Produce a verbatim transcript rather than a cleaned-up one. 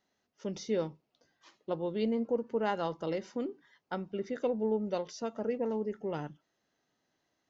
Funció: la bobina incorporada al telèfon amplifica el volum del so que arriba a l'auricular.